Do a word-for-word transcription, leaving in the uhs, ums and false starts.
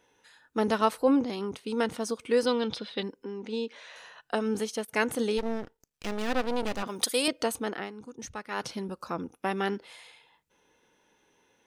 man darauf rumdenkt, wie man versucht, Lösungen zu finden, wie ähm, sich das ganze Leben ja mehr oder weniger darum dreht, dass man einen guten Spagat hinbekommt, weil man